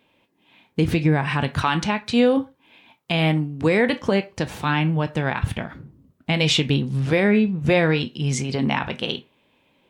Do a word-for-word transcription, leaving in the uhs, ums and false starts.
They figure out how to contact you and where to click to find what they're after. And it should be very, very easy to navigate.